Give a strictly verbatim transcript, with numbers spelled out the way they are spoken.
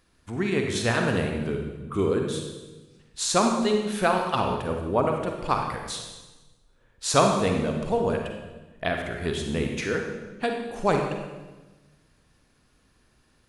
Re-examining the goods, something fell out of one of the pockets, something the poet, after his nature, had quite